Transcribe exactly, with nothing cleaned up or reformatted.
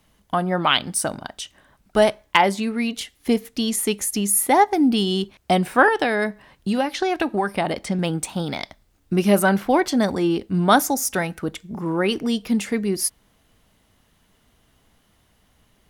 on your mind so much. But as you reach fifty, sixty, seventy and further, you actually have to work at it to maintain it. Because unfortunately, muscle strength, which greatly contributes